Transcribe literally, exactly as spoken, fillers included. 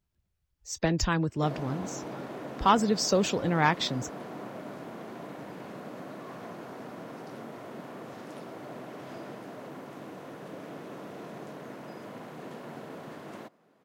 spend time with loved ones, positive social interactions.